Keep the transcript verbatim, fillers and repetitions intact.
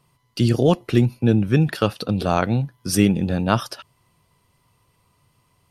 Die rot blinkenden Windkraftanlagen sehen in der Nacht